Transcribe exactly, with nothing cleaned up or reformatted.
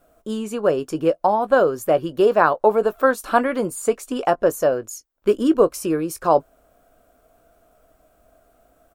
easy way to get all those that he gave out over the first one hundred sixty episodes. The ebook series called